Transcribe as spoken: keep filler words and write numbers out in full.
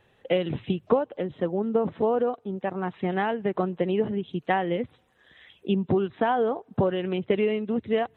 el FICOT, el segundo Foro Internacional de Contenidos Digitales, impulsado por el Ministerio de Industria